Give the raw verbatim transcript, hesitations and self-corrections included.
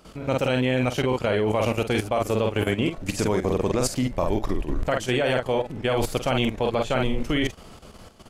na terenie naszego kraju. Uważam, że to jest bardzo dobry wynik. Wicewojewoda podlaski Paweł Krutul. Także ja jako białostoczanin, podlasianin czuję się